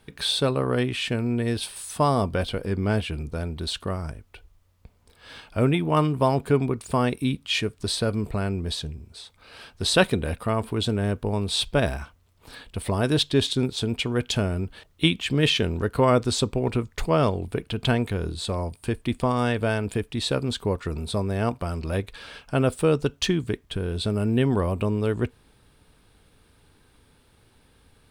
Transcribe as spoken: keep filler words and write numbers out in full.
Acceleration is far better imagined than described. Only one Vulcan would fight each of the seven planned missions. The second aircraft was an airborne spare. To fly this distance and to return, each mission required the support of twelve Victor tankers of fifty-five and fifty-seven squadrons on the outbound leg, and a further two Victors and a Nimrod on the return.